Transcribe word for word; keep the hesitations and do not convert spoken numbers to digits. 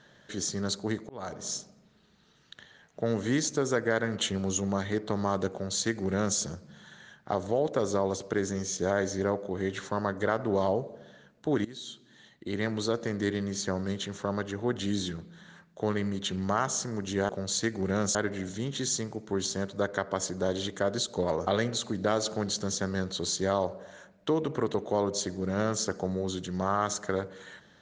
oficinas curriculares. Com vistas a garantirmos uma retomada com segurança, a volta às aulas presenciais irá ocorrer de forma gradual, por isso, iremos atender inicialmente em forma de rodízio, com limite máximo de área com segurança de vinte e cinco por cento da capacidade de cada escola. Além dos cuidados com o distanciamento social, todo o protocolo de segurança, como o uso de máscara,